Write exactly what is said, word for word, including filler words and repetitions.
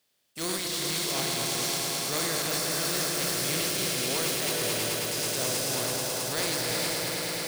Your reach new audiences, grow your customer list and community more effectively to sell more. Raise